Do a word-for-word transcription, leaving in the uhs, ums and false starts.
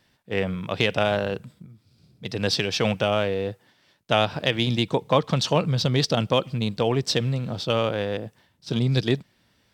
Øhm, og her, der i den her situation, der, øh, der er vi egentlig i go- godt kontrol, men så mister han bolden i en dårlig tæmning, og så, øh, så ligner det lidt